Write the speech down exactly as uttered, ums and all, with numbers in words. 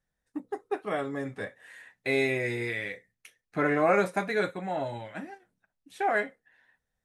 realmente. Eh, pero el global aerostático es como, eh, sure.